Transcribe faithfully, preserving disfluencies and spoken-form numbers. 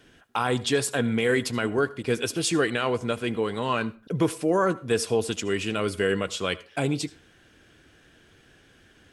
I just am married to my work because, especially right now with nothing going on, before this whole situation, I was very much like, I need to